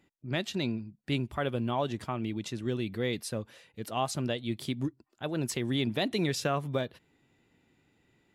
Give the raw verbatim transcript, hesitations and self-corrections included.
mentioning being part of a knowledge economy, which is really great. So it's awesome that you keep, I wouldn't say reinventing yourself, but